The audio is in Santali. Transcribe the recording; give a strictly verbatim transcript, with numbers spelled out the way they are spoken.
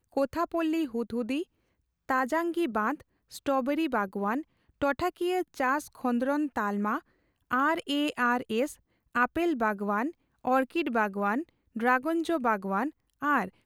ᱠᱳᱛᱷᱟᱯᱚᱞᱞᱤ ᱦᱩᱫᱽᱦᱩᱫᱤ, ᱛᱟᱡᱟᱝᱜᱤ ᱵᱟᱸᱫᱷ, ᱥᱴᱨᱚᱵᱮᱨᱤ ᱵᱟᱜᱽᱣᱟᱱ, ᱴᱚᱴᱷᱟᱠᱤᱭᱟᱹ ᱪᱟᱥ ᱠᱷᱚᱸᱫᱽᱨᱚᱫᱽ ᱛᱟᱞᱢᱟ, ᱟᱨ ᱮ ᱟᱨ ᱮᱥ, ᱟᱯᱮᱞ ᱵᱟᱜᱽᱣᱟᱱ, ᱚᱨᱠᱤᱰ ᱵᱟᱜᱽᱣᱟᱱ, ᱰᱨᱟᱜᱚᱱ ᱡᱚ ᱵᱟᱜᱽᱣᱟᱱ ᱟᱨ